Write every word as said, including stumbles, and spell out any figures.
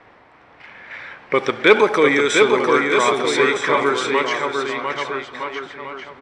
But the biblical use of the word prophecy covers much, covers much, much, much, much.